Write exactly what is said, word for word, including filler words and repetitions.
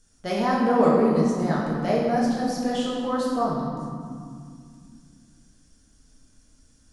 They have no arenas now, but they must have special correspondence.